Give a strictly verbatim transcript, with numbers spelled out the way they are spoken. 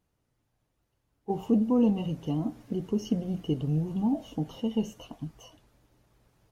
Au football américain, les possibilités de mouvement sont très restreintes.